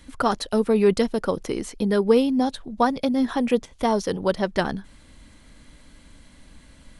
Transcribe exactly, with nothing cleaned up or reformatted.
You've got over your difficulties in a way not one in a hundred thousand would have done.